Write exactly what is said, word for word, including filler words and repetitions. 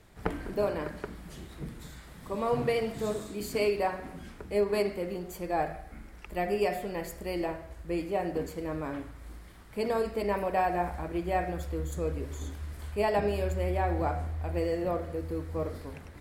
Dona, como un vento lixeira, eu vente vin chegar, traguías unha estrela beillándoche na man. Que noite namorada a brillar nos teus ollos, que alamíos de agua alrededor do teu corpo.